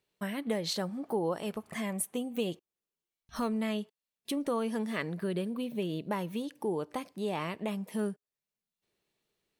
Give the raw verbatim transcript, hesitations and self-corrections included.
hóa đời sống của Epoch Times tiếng Việt. Hôm nay, chúng tôi hân hạnh gửi đến quý vị bài viết của tác giả Đan Thư.